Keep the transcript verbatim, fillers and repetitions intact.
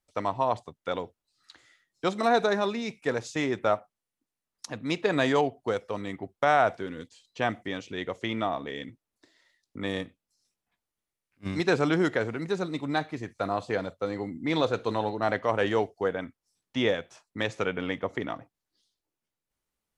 tämä haastattelu. Jos me lähdetään ihan liikkeelle siitä, että miten nämä joukkueet on niin kuin päätynyt Champions League-finaaliin, niin mm. miten sä lyhykäisyydessä, miten sä niin kuin näkisit tämän asian, että niin kuin millaiset on ollut näiden kahden joukkueiden tiet mestareiden liigan finaaliin?